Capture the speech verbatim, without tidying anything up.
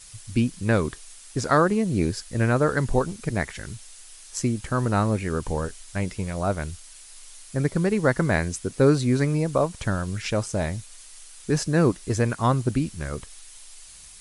beat note is already in use in another important connection, see Terminology Report, nineteen eleven, and the committee recommends that those using the above term shall say, "This note is an on-the-beat note."